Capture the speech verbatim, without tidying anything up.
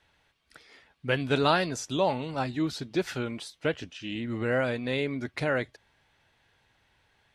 When the line is long, I use a different strategy where I name the character